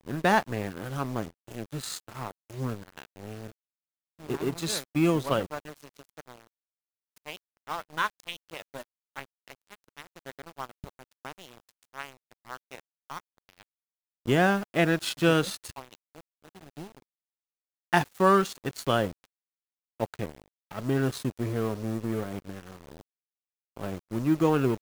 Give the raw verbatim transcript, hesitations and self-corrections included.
and Batman, and I'm like, man, just stop doing that, man. Yeah, it, it just feels like. Brothers is just gonna tank, not, not tank it, but I, I can't imagine they're gonna want to put much money into trying to market Aquaman. Yeah, and it's just. At first, it's like, okay, I'm in a superhero movie right now. Like, when you go into a